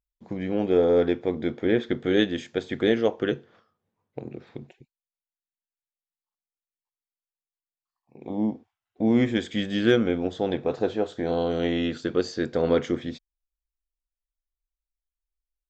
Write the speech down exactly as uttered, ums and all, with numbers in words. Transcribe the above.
Coupe du Monde à l'époque de Pelé, parce que Pelé, je sais pas si tu connais le joueur Pelé. Joueur de foot. Ou- Oui, c'est ce qu'il se disait, mais bon, ça on n'est pas très sûr, parce qu'il ne sait pas si c'était un match officiel.